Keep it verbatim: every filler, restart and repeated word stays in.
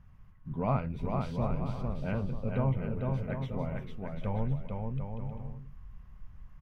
Grimes, Grimes, Grimes, and a daughter, ex-wife, Dawn, Dawn, Dawn.